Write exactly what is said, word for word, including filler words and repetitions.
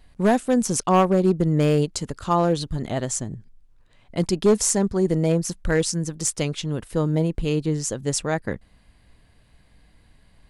Reference has already been made to the callers upon Edison, and to give simply the names of persons of distinction would fill many pages of this record.